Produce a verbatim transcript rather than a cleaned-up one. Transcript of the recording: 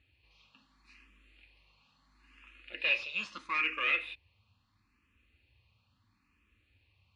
Okay, so here's the photograph.